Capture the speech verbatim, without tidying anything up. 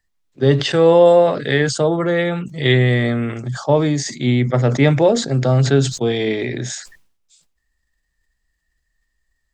De hecho, es sobre em, hobbies y pasatiempos, entonces pues